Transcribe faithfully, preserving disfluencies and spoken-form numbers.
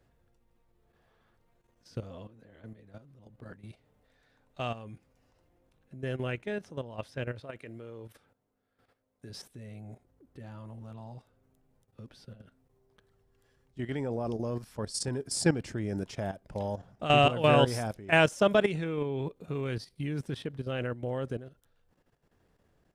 So there, I made a little birdie. Um, and then like it's a little off center, so I can move this thing down a little. Oops. Uh, You're getting a lot of love for symmetry in the chat, Paul. People uh, are well, very happy. As somebody who who has used the ship designer more than